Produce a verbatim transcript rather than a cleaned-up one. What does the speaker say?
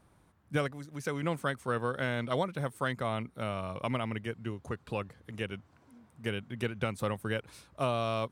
Yeah, like we, we said, we've known Frank forever, and I wanted to have Frank on. Uh, I'm gonna I'm gonna get do a quick plug and get it get it get it done so I don't forget. Uh,